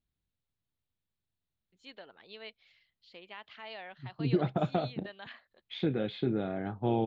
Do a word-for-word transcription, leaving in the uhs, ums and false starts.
不记得了嘛，因为谁家胎儿还会有记忆的呢？是的，是的。然后